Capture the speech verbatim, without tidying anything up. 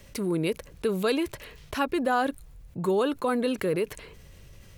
ووٗنِتھ تہٕ ؤلِتھ تھپہِ دار گول کۄنٛڈل کٔرِتھ